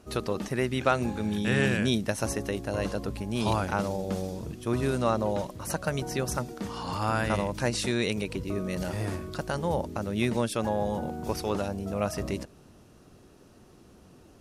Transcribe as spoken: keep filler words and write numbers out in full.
ちょっとテレビ番組に出させていただいた時に、えーはい、あの女優のあの浅香光代さん、はい、あの大衆演劇で有名な方の、あの遺言書のご相談に乗らせていただいて